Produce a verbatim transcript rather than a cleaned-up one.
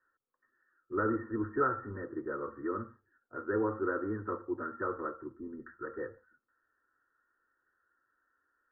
La distribució asimètrica dels ions es deu als gradients dels potencials electroquímics d'aquests.